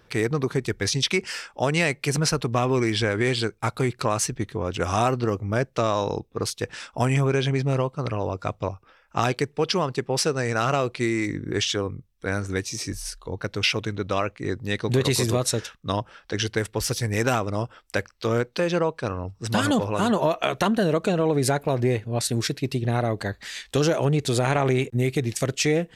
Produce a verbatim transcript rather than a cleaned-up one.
Keď jednoduché tie pesničky, oni aj keď sme sa tu bavili, že vieš, že ako ich klasifikovať, že hard rock, metal, proste, oni hovoria, že my sme rock'n'rollová kapela. A aj keď počúvam tie posledné nahrávky, ešte z dvetisíc, koľka to Shot in the Dark je niekoľko dvetisícdvadsať. Rokov. No, takže to je v podstate nedávno, tak to je, to je že rock'n'roll. Áno, áno, a tam ten rock'n'rollový základ je vlastne u všetkých tých nahrávkach. To, že oni to zahrali niekedy tvrdšie,